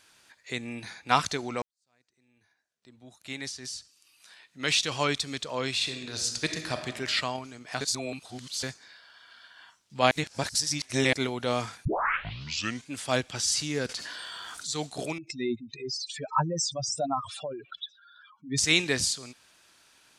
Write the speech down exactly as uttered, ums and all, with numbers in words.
in, nach der Urlaubszeit in dem Buch Genesis. Ich möchte heute mit euch in das dritte Kapitel schauen, im ersten weil was oder Sündenfall passiert, so grundlegend ist für alles, was danach folgt. Und wir sehen das und